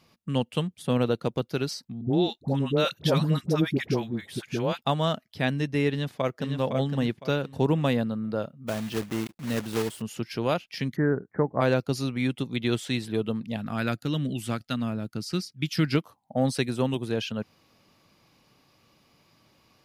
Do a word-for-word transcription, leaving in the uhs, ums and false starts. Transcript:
notum, sonra da kapatırız. Bu konuda Çağ'ın tabii ki çok büyük suçu var ama kendi değerinin farkında farkında olmayıp da korumayanın da bence bir nebze olsun suçu var. Çünkü çok alakasız bir YouTube videosu izliyordum. Yani alakalı mı, uzaktan alakasız. Bir çocuk on sekiz on dokuz yaşında